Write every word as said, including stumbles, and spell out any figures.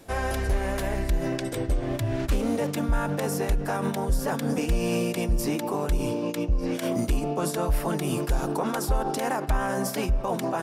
Indeke mapezeka musambiri mdzikoli ndipo zofunika koma zotera pansi pompa